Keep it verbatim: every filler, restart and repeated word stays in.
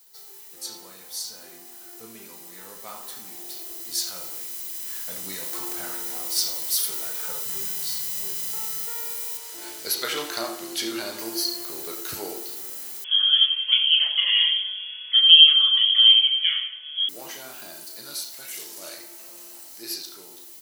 It's a way of saying the meal we are about to eat is holy, and we are preparing ourselves for that holiness. A special cup with two handles called a kvot. Wash our hands in a special way. This is called